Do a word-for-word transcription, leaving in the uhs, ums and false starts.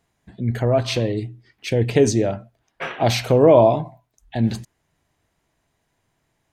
in Karachay, Cherkessia, Ashkoroa, and